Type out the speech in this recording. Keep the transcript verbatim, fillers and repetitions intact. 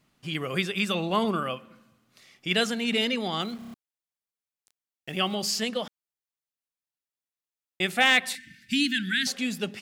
hero. He's, he's a loner. Of, he doesn't need anyone, and he almost single. In fact, he even rescues the people